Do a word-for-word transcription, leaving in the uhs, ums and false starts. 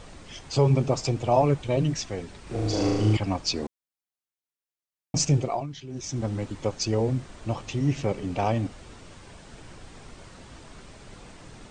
sondern das zentrale Trainingsfeld unserer Inkarnation. Du kannst in der anschließenden Meditation noch tiefer in dein